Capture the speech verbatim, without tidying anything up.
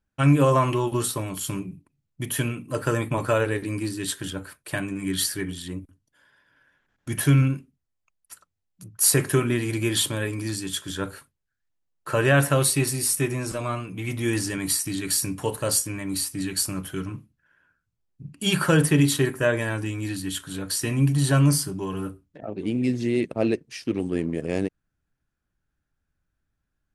Hangi alanda olursan olsun bütün akademik makaleler İngilizce çıkacak. Kendini geliştirebileceğin. Bütün sektörle ilgili gelişmeler İngilizce çıkacak. Kariyer tavsiyesi istediğin zaman bir video izlemek isteyeceksin, podcast dinlemek isteyeceksin atıyorum. İyi kaliteli içerikler genelde İngilizce çıkacak. Senin İngilizcen nasıl bu arada? Abi İngilizceyi halletmiş durumdayım ya. Yani